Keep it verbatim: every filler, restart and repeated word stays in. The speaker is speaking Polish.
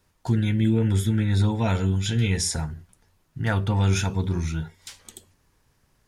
Ku niemiłemu zdumieniu zauważył, że nie jest sam. Miał towarzysza podróży.